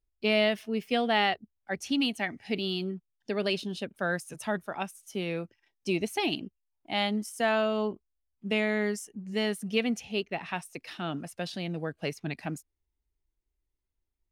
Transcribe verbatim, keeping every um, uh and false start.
If we feel that our teammates aren't putting the relationship first, it's hard for us to do the same. And so there's this give and take that has to come, especially in the workplace when it comes